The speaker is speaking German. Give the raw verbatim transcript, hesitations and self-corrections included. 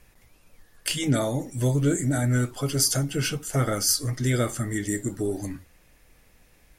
Kienau wurde in eine protestantische Pfarrers- und Lehrerfamilie geboren.